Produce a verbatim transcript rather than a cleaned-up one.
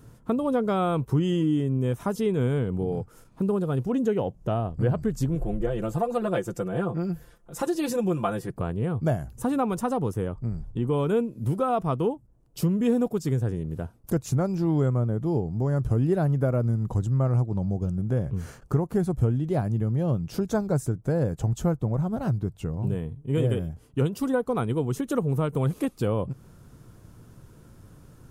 한동훈 장관 부인의 사진을 뭐 한동훈 장관이 뿌린 적이 없다. 왜 하필 지금 공개한 이런 설왕설래가 있었잖아요. 음. 사진 찍으시는 분 많으실 거 아니에요. 네. 사진 한번 찾아보세요. 음. 이거는 누가 봐도 준비해놓고 찍은 사진입니다. 그러니까 지난주에만 해도 뭐 그냥 별일 아니다라는 거짓말을 하고 넘어갔는데 음. 그렇게 해서 별일이 아니려면 출장 갔을 때 정치활동을 하면 안 됐죠. 네. 이거 네. 연출이 할 건 아니고 뭐 실제로 봉사활동을 했겠죠.